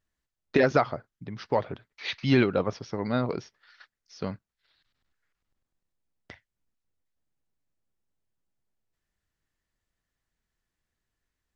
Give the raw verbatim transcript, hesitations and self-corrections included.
der Sache, dem Sport halt, Spiel oder was was auch immer noch ist. So.